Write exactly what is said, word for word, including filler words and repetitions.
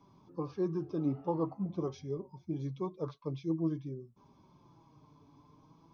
pel fet de tenir poca contracció o fins i tot expansió positiva.